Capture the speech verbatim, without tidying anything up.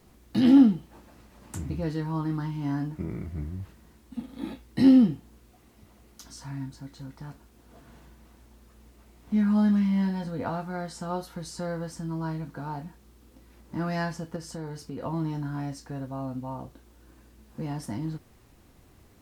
Because you're holding my hand. Mm-hmm. Sorry, I'm so choked up. You're holding my hand as we offer ourselves for service in the light of God. And we ask that this service be only in the highest good of all involved. We ask the angels